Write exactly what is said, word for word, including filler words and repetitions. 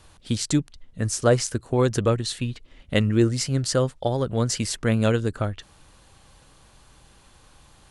He stooped and sliced the cords about his feet, and releasing himself all at once he sprang out of the cart.